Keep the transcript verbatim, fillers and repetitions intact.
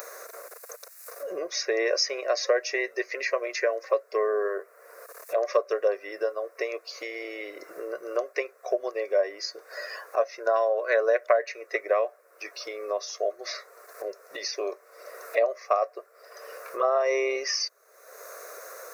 Não sei, assim, a sorte definitivamente é um fator, é um fator da vida, não tenho que, não tem como negar isso, afinal ela é parte integral de quem nós somos, isso é um fato, mas